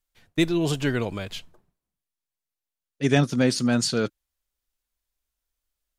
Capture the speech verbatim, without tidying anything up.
Dit is onze Juggernaut match. Ik denk dat de meeste mensen